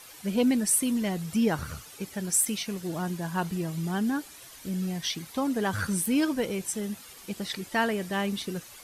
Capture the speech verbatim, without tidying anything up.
והם מנסים להדיח את הנשיא של רואנדה, הביארמנה, מהשלטון, ולהחזיר בעצם את השליטה לידיים של